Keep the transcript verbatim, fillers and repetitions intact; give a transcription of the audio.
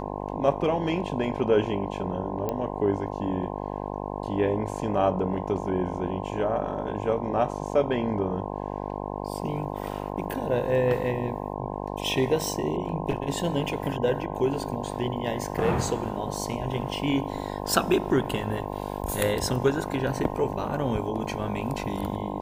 naturalmente dentro da gente, né? Não é uma coisa que, que é ensinada muitas vezes, a gente já, já nasce sabendo, né? Sim, e cara, é, é, chega a ser impressionante a quantidade de coisas que o nosso D N A escreve sobre nós sem a gente saber porquê, né? É, são coisas que já se provaram evolutivamente e